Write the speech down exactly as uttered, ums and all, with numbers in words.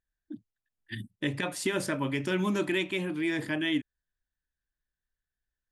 Es capciosa porque todo el mundo cree que es Río de Janeiro.